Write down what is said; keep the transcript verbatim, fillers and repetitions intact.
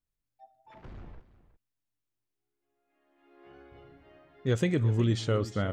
Yeah, I think it really shows that